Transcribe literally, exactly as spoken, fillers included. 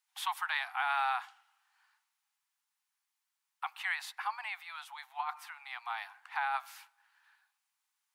So, Ferday, uh, I'm curious, how many of you, as we've walked through Nehemiah, have